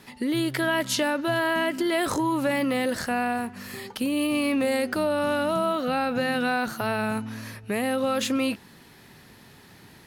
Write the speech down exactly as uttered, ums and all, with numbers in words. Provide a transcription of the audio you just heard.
לקראת שבת לכו ונלכה, כי מקור הברכה מראש מ...